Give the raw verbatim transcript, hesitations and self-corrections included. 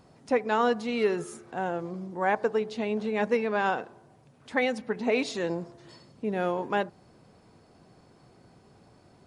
Technology is um, rapidly changing. I think about transportation, you know, my